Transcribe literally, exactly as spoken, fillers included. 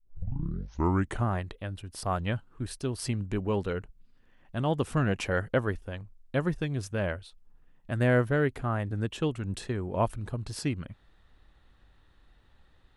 "Very kind," answered Sonia, who still seemed bewildered. "And all the furniture, everything, everything is theirs. And they are very kind, and the children, too, often come to see me."